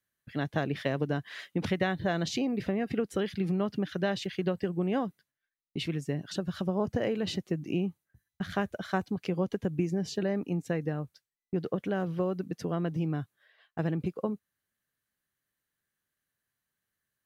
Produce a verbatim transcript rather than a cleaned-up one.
מבחינת תהליכי עבודה. מבחינת האנשים, לפעמים אפילו צריך לבנות מחדש יחידות ארגוניות בשביל זה. עכשיו, החברות האלה שתדעי, אחת אחת מכירות את הביזנס שלהם inside out, יודעות לעבוד בצורה מדהימה, אבל הם פתאום